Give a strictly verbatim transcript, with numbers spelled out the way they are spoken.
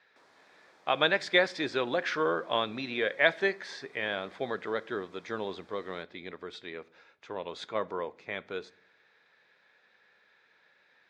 Uh, my next guest is a lecturer on media ethics and former director of the journalism program at the University of Toronto Scarborough campus.